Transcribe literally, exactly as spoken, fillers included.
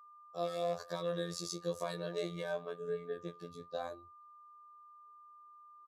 Uh, kalau dari sisi ke finalnya ya Madura United kejutan.